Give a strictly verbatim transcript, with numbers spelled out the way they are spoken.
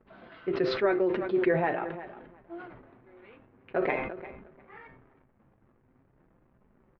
It's a struggle to keep your head up. Okay. Okay.